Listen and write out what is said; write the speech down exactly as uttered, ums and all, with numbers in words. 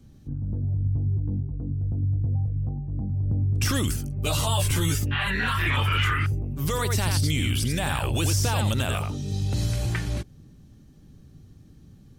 Truth, the half-truth, and nothing of the truth. Veritas News now with Sal Manella.